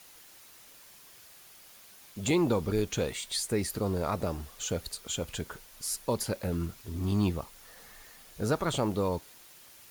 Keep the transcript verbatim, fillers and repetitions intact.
Dzień dobry, cześć. Z tej strony Adam Szewc-Szewczyk z O C M Niniwa. Zapraszam do